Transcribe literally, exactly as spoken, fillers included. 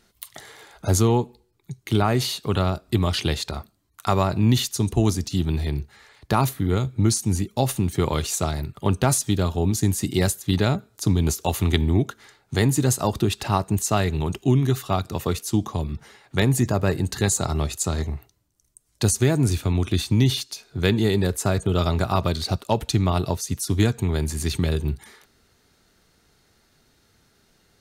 Also gleich oder immer schlechter, aber nicht zum Positiven hin. Dafür müssten sie offen für euch sein und das wiederum sind sie erst wieder, zumindest offen genug, wenn sie das auch durch Taten zeigen und ungefragt auf euch zukommen, wenn sie dabei Interesse an euch zeigen. Das werden sie vermutlich nicht, wenn ihr in der Zeit nur daran gearbeitet habt, optimal auf sie zu wirken, wenn sie sich melden.